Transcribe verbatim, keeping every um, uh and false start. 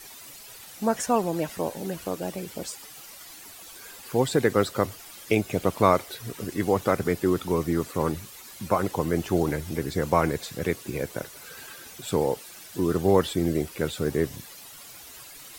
Max Holm, om jag, frå- om jag frågar dig först. För oss är det ganska enkelt och klart. I vårt arbete utgår vi ju från barnkonventionen, det vill säga barnets rättigheter. Så ur vår synvinkel så är det